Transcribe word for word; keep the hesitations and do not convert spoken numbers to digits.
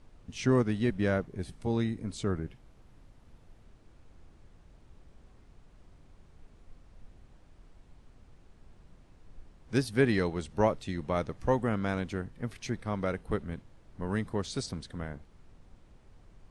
Ensure the YibYab is fully inserted. This video was brought to you by the Program Manager, Infantry Combat Equipment, Marine Corps Systems Command.